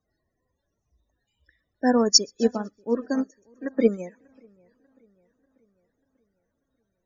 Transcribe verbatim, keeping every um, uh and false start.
Пародия Иван Ургант, например.